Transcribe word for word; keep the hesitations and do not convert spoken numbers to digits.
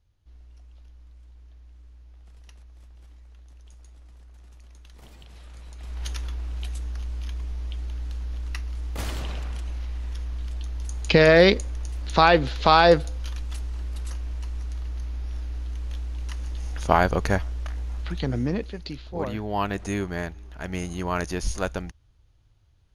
Okay, five, five. Five, okay. Freaking a minute fifty-four. What do you want to do, man? I mean, you want to just let them